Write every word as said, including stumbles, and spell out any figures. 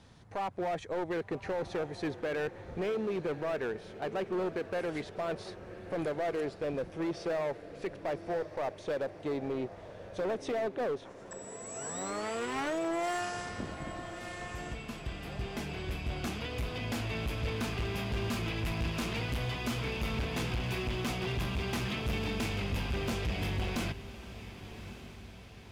prop wash over the control surfaces better, namely the rudders. I'd like a little bit better response from the rudders than the three cell six by four prop setup gave me. So let's see how it goes.